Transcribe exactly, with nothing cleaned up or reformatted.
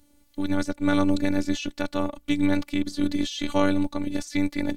úgynevezett melanogenezésük, tehát a pigmentképződési hajlamok, ami ugye szintén egy